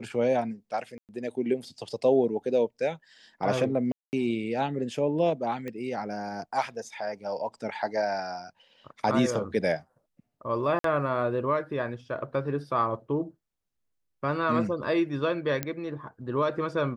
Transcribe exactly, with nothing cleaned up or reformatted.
شويه، يعني انت عارف ان الدنيا كل يوم في تطور وكده وبتاع، علشان ايوه لما اجي اعمل ان شاء الله ابقى اعمل ايه على احدث حاجه او اكتر حاجه حديثه ايوه. وكده يعني. والله انا دلوقتي يعني الشقه بتاعتي لسه على الطوب، فانا امم مثلا اي ديزاين بيعجبني الح- دلوقتي مثلا